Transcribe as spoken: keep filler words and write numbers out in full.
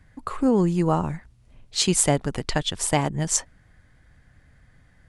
"How cruel you are," she said with a touch of sadness.